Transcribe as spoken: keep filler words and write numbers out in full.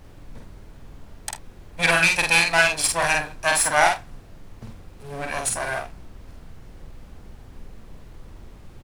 We don't need the date line, just go ahead and X it out. You would X that out.